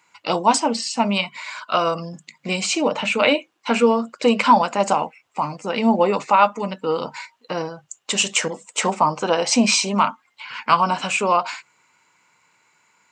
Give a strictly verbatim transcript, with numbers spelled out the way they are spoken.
呃 WhatsApp 上面，呃，联系我，他说，哎，他说最近看我在找房子，因为我有发布那个呃，就是求求房子的信息嘛。然后呢，他说